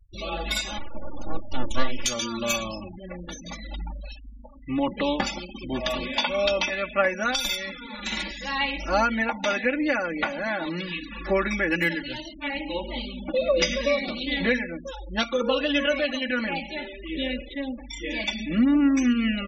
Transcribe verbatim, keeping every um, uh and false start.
मोटो मेरे फ्राइज आ गए। हाँ मेरा बर्गर भी आ गया है। कोल्ड ड्रिंक भेज डेढ़ लीटर डेढ़ लीटर या कोई बल्कि लीटर भेज लीटर में।